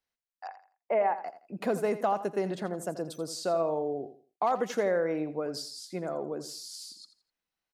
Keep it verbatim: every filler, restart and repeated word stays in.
because they thought that the indeterminate sentence was so arbitrary, was, you know, was